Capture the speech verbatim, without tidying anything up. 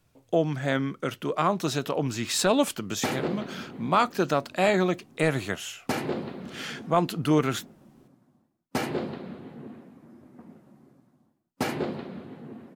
om hem ertoe aan te zetten om zichzelf te beschermen, maakte dat eigenlijk erger. Want door er